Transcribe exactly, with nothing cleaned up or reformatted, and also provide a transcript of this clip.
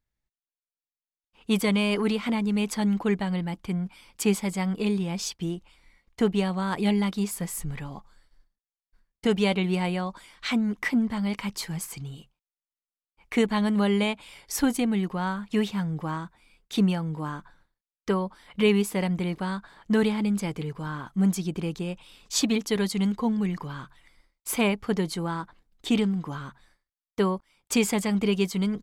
이전에 우리 하나님의 전 골방을 맡은 제사장 엘리야십이 도비아와 연락이 있었으므로 도비아를 위하여 한 큰 방을 갖추었으니 그 방은 원래 소제물과 유향과 기명과 또 레위 사람들과 노래하는 자들과 문지기들에게 십일조로 주는 곡물과 새 포도주와 기름과 또 제사장들에게 주는